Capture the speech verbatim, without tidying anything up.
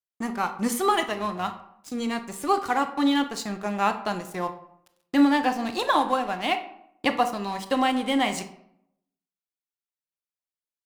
なんか盗まれたような気になって、すごい空っぽになった瞬間があったんですよ。でもなんかその今思えばね、やっぱその人前に出ない時